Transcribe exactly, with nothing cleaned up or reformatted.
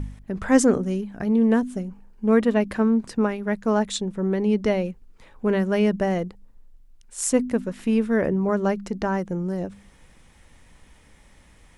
and presently I knew nothing, nor did I come to my recollection for many a day, when I lay abed, sick of a fever and more like to die than live.